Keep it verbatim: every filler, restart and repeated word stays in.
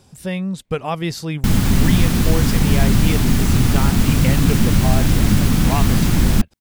things, but obviously reinforcing the idea that this is not the end of the podcast. I promise you that.